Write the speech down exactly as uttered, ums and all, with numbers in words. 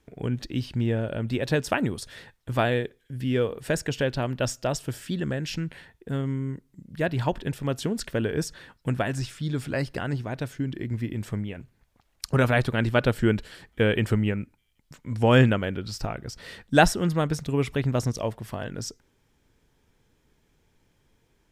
und ich mir ähm, die R T L zwei News, weil wir festgestellt haben, dass das für viele Menschen ähm, ja die Hauptinformationsquelle ist und weil sich viele vielleicht gar nicht weiterführend irgendwie informieren. Oder vielleicht auch gar nicht weiterführend äh, informieren wollen am Ende des Tages. Lasst uns mal ein bisschen drüber sprechen, was uns aufgefallen ist.